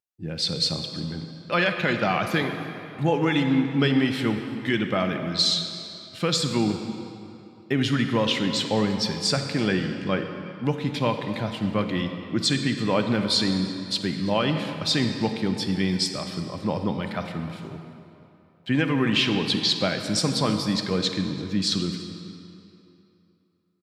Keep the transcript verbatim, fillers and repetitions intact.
Yeah, so it sounds pretty mint. I echoed that. I think what really made me feel good about it was, first of all, it was really grassroots oriented. Secondly, like Rocky Clark and Catherine Buggy were two people that I'd never seen speak live. I've seen Rocky on T V and stuff, and I've not, I've not met Catherine before. So you're never really sure what to expect. And sometimes these guys can, these sort of